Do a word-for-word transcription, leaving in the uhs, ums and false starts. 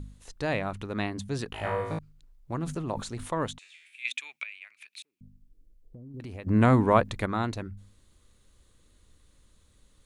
The day after the man's visit, however, one of the Loxley foresters refused to obey young Fitzroy, saying that he had no right to command him.